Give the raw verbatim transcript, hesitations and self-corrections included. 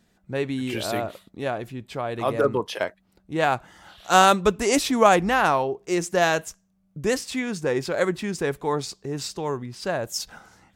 Maybe, uh, yeah, if you try it again. I'll double check. Yeah. Um, but the issue right now is that this Tuesday, so every Tuesday, of course, his store resets.